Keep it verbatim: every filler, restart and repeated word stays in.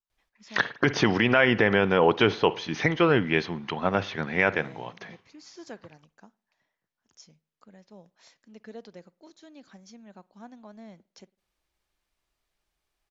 그래서 그치, 우리 나이 되면은 어쩔 수 없이 생존을 위해서 운동 하나씩은 해야 되는 것 어, 같아. 이게 필수적이라니까. 그치? 그래서 근데 그래도 내가 꾸준히 관심을 갖고 하는 거는